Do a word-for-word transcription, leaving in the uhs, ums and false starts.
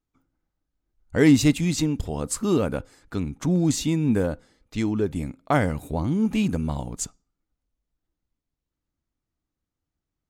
而一些居心叵测的更诛心的丢了顶二皇帝的帽子。